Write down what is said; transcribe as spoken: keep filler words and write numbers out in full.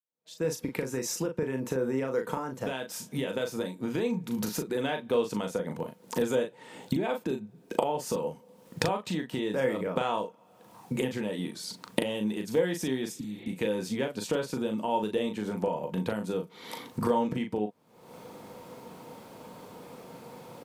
this because they slip it into the other context. That's yeah, that's the thing. The thing, and that goes to my second point, is that you have to also talk to your kids about internet use. And it's very serious because you have to stress to them all the dangers involved in terms of grown people